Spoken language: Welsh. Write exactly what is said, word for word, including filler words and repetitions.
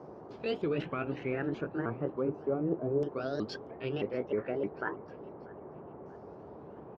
Beth yw eich barn chi am sut mae heddweision yn gweld ein edrych i'w gael eu plant?